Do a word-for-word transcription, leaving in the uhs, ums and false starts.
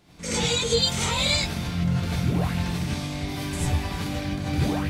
正義変える。